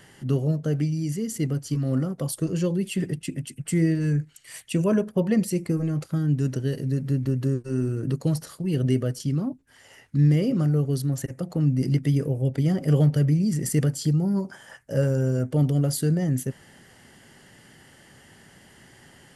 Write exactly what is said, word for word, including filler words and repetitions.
de rentabiliser ces bâtiments-là. Parce qu'aujourd'hui, tu, tu, tu, tu, tu vois, le problème, c'est qu'on est en train de, dre- de, de, de, de- de construire des bâtiments, mais malheureusement, c'est pas comme des- les pays européens, ils rentabilisent ces bâtiments euh, pendant la semaine. C'est